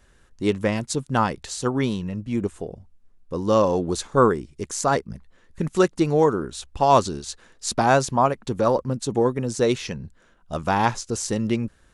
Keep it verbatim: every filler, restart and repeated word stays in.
The advance of night, serene and beautiful. Below was hurry, excitement, conflicting orders, pauses, spasmodic developments of organization, a vast ascending